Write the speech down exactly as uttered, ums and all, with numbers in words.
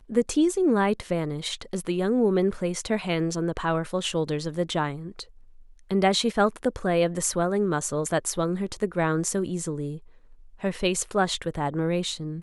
The teasing light vanished as the young woman placed her hands on the powerful shoulders of the giant, and as she felt the play of the swelling muscles that swung her to the ground so easily, her face flushed with admiration.